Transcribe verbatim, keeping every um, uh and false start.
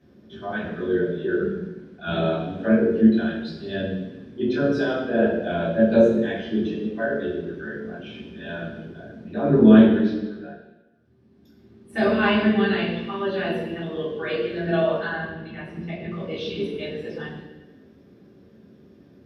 tried earlier in the year. Uh, we tried it a few times, and it turns out that uh, that doesn't actually change fire behavior very much. And uh, the underlying reason for that. So hi everyone, I apologize we had a little break in the middle. Um, we had some technical issues. Again, this is time